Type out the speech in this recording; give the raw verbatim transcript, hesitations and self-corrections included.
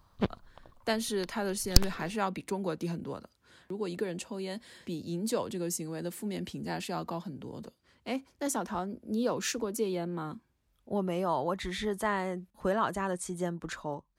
但是它的吸烟率还是要比中国低很多的。如果一个人抽烟，比饮酒这个行为的负面评价是要高很多的。哎，那小桃，你有试过戒烟吗？我没有，我只是在回老家的期间不抽。